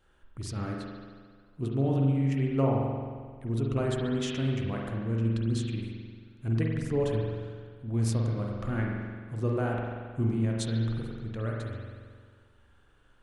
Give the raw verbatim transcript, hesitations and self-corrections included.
Besides, it was more than usually long. It was a place where any stranger might come readily to mischief, and Dick bethought him, with something like a pang, of the lad whom he had so imperfectly directed.